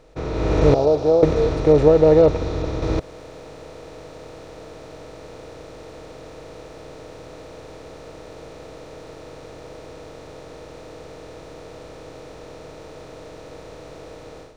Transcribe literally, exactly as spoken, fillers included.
When I let go, it goes right back up.